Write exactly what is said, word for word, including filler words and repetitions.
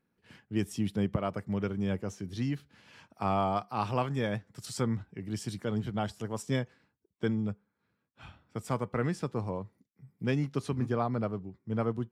věcí už nevypadá tak moderně, jak asi dřív. A, a hlavně to, co jsem kdysi říkal na přednášce, tak vlastně ten, ta celá ta premisa toho není to, co my děláme na webu. My na webu